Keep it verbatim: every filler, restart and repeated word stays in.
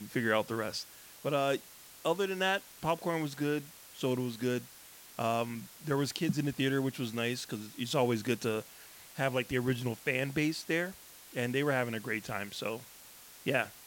figure out the rest. But uh, other than that, popcorn was good. Soda was good. Um, there was kids in the theater, which was nice because it's always good to have like the original fan base there, and they were having a great time. So, yeah,